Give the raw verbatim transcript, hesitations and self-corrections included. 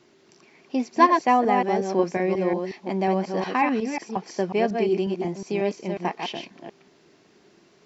His blood cell levels were very low, and there was a high risk of severe bleeding and serious infection.